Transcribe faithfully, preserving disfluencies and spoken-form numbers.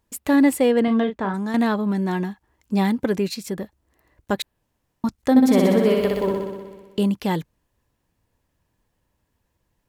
അടിസ്ഥാന സേവനങ്ങൾ താങ്ങാനാവുമെന്നാണ് ഞാൻ പ്രതീക്ഷിച്ചത്, പക്ഷേ മൊത്തം ചെലവ് കേട്ടപ്പോൾ എനിക്ക് അൽഭുതം തോന്നി.